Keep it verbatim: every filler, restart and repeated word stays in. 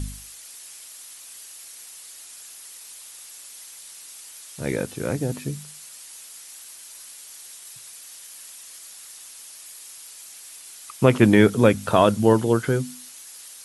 I got you, I got you. Like the new, like C O D World War Two?